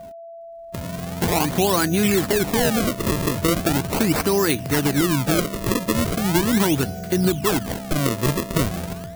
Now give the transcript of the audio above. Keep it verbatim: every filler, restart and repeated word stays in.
On four on New Year's Day film. True story, David Lee. William Hogan in the boat.